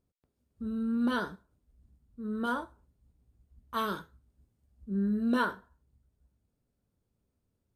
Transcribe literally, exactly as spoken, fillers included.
ma, ma, a, ma.